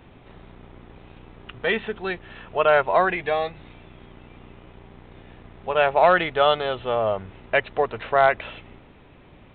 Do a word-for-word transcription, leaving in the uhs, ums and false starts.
basically, what I have already done, what I have already done is um, export the tracks